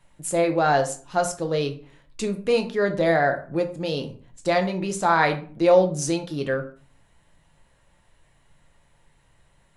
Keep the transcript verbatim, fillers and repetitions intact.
Say was, huskily, to think you're there with me, standing beside the old zinc eater.